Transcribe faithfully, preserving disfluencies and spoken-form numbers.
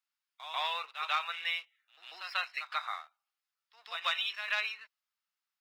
और खुदावंद ने मूसा से कहा, तू बनी इस्राएल